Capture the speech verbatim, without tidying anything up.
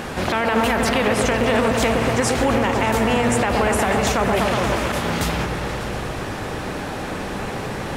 কারণ আমি আজকে রেস্টুরেন্টে হচ্ছে জাস্ট ফুড না, অ্যাম্বিয়েন্স তারপরে সার্ভিস সব রেখে